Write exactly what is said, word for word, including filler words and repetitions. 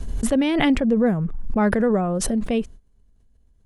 As the man entered the room, Margaret arose and faced